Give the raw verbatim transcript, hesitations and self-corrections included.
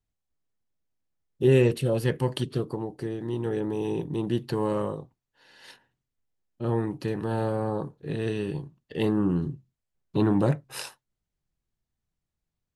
Y de hecho, hace poquito como que mi novia me, me invitó a, a un tema eh, en, en un bar.